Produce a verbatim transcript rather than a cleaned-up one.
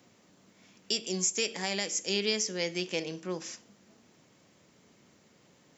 it instead highlights areas where they can improve